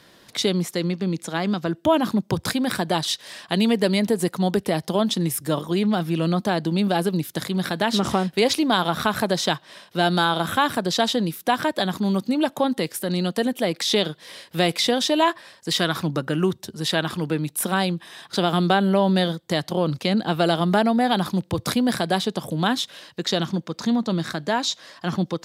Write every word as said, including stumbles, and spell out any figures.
כשהם מסתיימים במצרים, אבל פה אנחנו פותחים מחדש. אני מדמיינת את זה כמו בתיאטרון, שנסגרים הווילונות האדומים, ואז הם נפתחים מחדש. נכון. ויש לי מערכה חדשה. והמערכה החדשה שנפתחת, אנחנו נותנים לה קונטקסט, אני נותנת לה הקשר. וההקשר שלה, זה שאנחנו בגלות, זה שאנחנו במצרים. עכשיו, הרמב"ן לא אומר תיאטרון, כן? אבל הרמב"ן אומר, אנחנו פותחים מחדש את החומש, וכשאנחנו פותחים אותו מחדש, אנחנו פותחים